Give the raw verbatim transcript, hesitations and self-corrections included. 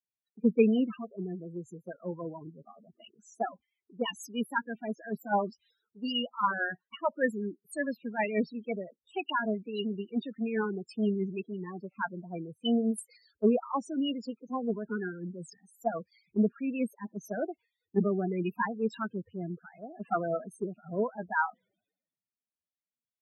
because they need help in their businesses. They're overwhelmed with all the things. So, yes, we sacrifice ourselves. We are helpers and service providers. We get a kick out of being the entrepreneur on the team who's making magic happen behind the scenes. But we also need to take the time to work on our own business. So in the previous episode, number one ninety-five, we talked with Pam Pryor, a fellow C F O, about